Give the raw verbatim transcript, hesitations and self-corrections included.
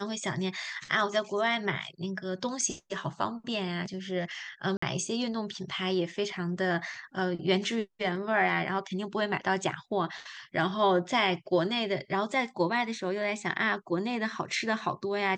会想念啊，我在国外买那个东西好方便啊，就是呃买一些运动品牌也非常的呃原汁原味儿啊，然后肯定不会买到假货。然后在国内的，然后在国外的时候又在想啊，国内的好吃的好多呀，